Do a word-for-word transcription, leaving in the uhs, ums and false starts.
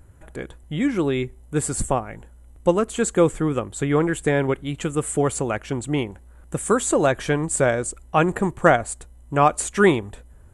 Usually, this is fine. But let's just go through them so you understand what each of the four selections mean. The first selection says uncompressed, not streamed.